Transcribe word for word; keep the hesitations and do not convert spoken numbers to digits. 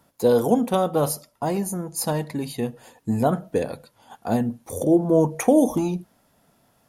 Darunter das eisenzeitliche Landberg, ein Promontory.